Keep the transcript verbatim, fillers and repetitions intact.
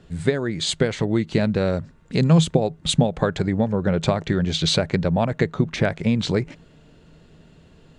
Very special weekend, uh, in no small, small part to the woman we're going to talk to here in just a second, uh, Monica Kupchak Ainsley.